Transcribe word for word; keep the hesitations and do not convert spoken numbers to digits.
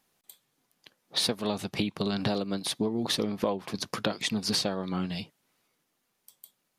Several other people and elements were also involved with the production of the ceremony.